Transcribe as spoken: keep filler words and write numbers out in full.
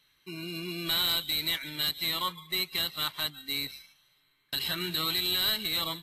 أما بنعمة ربك فحدث. الحمد لله رب